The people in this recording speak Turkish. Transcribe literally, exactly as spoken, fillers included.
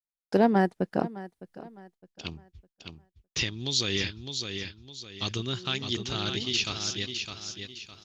Drama hadi bakalım. Tamam. Tamam. Temmuz ayı. Temmuz ayı. Adını hangi tarihi şahsiyet şahsiyet